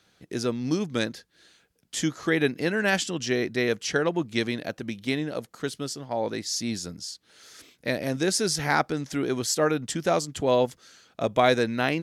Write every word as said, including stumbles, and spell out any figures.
is a movement to create an International Day of Charitable Giving at the beginning of Christmas and holiday seasons. And, and this has happened through, it was started in two thousand twelve uh, by the nine